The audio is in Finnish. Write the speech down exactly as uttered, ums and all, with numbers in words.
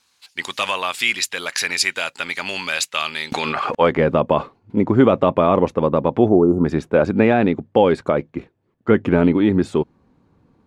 niin kuin tavallaan fiilistelläkseni sitä, että mikä mun mielestä on niin kuin oikea tapa, niin kuin hyvä tapa ja arvostava tapa puhua ihmisistä, ja sitten ne jäi niin kuin pois kaikki, kaikki nämä niin kuin ihmissuhteet.